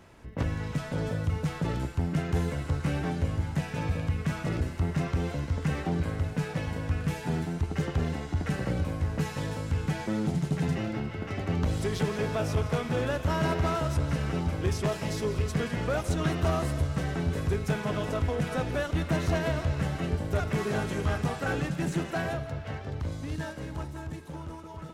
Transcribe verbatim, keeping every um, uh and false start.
Tes journées passeront comme des lettres à la poste, les soirs glissent au rythme du beurre sur les toasts. T'es tellement dans ta peau que t'as perdu ta chair, t'as plus rien du matin, t'as les pieds sur terre.